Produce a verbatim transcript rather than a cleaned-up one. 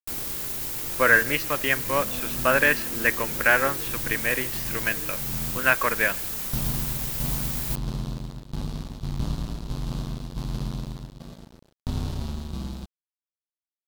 Por el mismo tiempo, sus padres le compraron su primer instrumento, un acordeón.